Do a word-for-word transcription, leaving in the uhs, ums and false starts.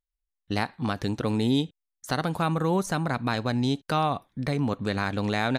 และมาถึงตรงนี้สาระเป็นความรู้สำหรับบ่ายวันนี้ก็ได้หมดเวลาลงแล้ว